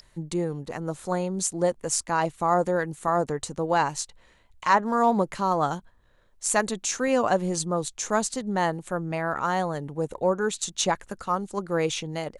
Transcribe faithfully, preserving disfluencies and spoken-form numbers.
doomed, and the flames lit the sky farther and farther to the west. Admiral McCulloch sent a trio of his most trusted men from Mare Island with orders to check the conflagration at